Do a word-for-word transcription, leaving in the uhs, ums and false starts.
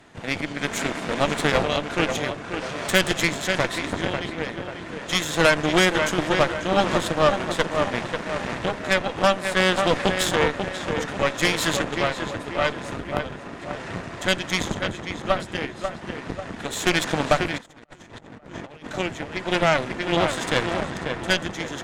and he gave me the truth. And let me tell you, I want to encourage you, turn to Jesus Christ. He's the only way. Jesus said, I'm the way, the truth, the life. No one comes about except for me. Don't care what man says, what books say. Just come by Jesus and the Bible. The Bible, the Bible. Turn to Jesus Christ. Jesus last days. Because soon he's coming back. I want to encourage you, people in Ireland, people who watch this day, turn to Jesus